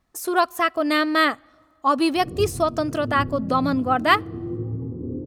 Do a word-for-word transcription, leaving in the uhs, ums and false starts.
सुरक्षाको नाममा अभिव्यक्ति स्वतन्त्रताको दमन गर्दा